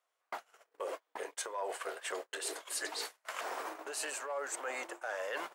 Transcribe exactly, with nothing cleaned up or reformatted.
Well, getting too old for the short distances. This is Rosemead Anne.